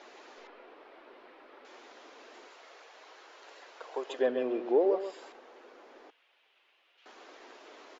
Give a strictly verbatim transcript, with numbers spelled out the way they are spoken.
Какой у тебя милый голос.